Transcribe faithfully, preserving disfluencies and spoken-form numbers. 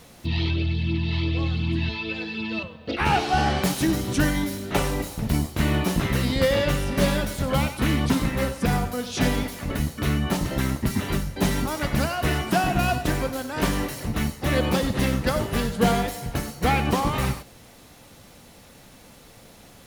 I like to dream. Yes, yes, so I treat you the sound machine. On a cloudy night, I'm tripping the night. Any place you go is right, right far.